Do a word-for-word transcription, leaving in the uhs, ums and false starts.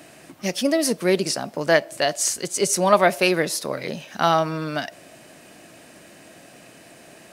Yeah, Kingdom is a great example. That that's it's it's one of our favorite story. Um,